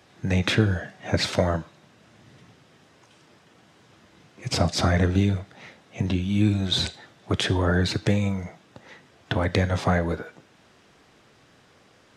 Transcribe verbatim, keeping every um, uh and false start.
Nature has form. It's outside of you, and you use what you are as a being to identify with it.